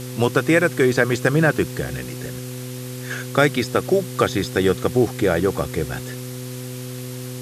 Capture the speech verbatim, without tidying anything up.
Mutta tiedätkö, isä, mistä minä tykkään eniten? Kaikista kukkasista, jotka puhkeaa joka kevät.